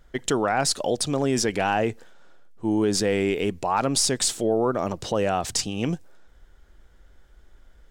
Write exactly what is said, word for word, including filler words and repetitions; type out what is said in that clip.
Victor Rask ultimately is a guy who is a, a bottom six forward on a playoff team.